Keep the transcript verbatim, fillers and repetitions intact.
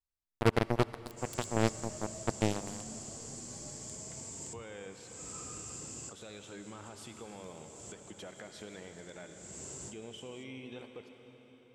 Pues, o sea, yo soy más así como de escuchar canciones en general. Yo no soy de las personas